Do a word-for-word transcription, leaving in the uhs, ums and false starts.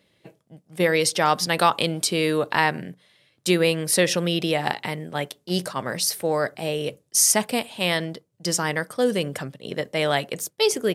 various jobs, and I got into um, doing social media and like e-commerce for a secondhand designer clothing company that they like. It's basically